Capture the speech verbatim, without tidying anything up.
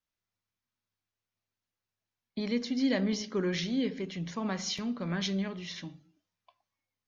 Il étudie la musicologie et fait une formation comme ingénieur du son.